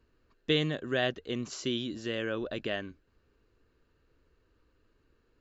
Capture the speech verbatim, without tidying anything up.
Bin red in C zero again.